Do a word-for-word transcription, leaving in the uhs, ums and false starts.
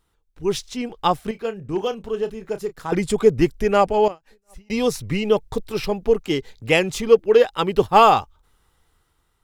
পশ্চিম African Dogon প্রজাতির কাছে খালি চোখে দেখতে না পাওয়া সিরিয়স বি নক্ষত্র সম্পর্কে জ্ঞান ছিল পড়ে আমি তো হাঁ!